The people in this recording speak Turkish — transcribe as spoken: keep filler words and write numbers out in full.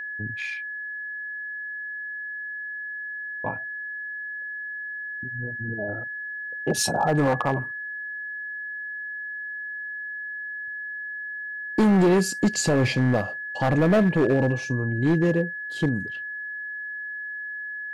Ixi, bak. Ya. Neyse hadi bakalım. İngiliz İç Savaşı'nda parlamento ordusunun lideri kimdir?